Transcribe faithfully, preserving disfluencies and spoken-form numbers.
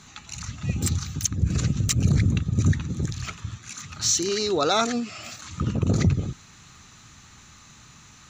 Kasi walang